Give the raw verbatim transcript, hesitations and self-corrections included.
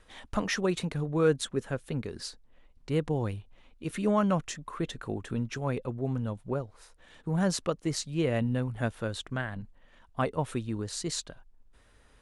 punctuating her words with her fingers. "Dear boy, if you are not too critical to enjoy a woman of wealth, who has but this year known her first man, I offer you a sister."